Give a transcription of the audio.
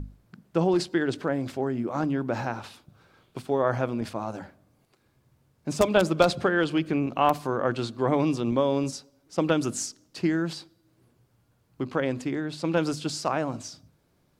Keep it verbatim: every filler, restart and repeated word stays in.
The Holy Spirit is praying for you on your behalf before our Heavenly Father. And sometimes the best prayers we can offer are just groans and moans. Sometimes it's tears. We pray in tears. Sometimes it's just silence.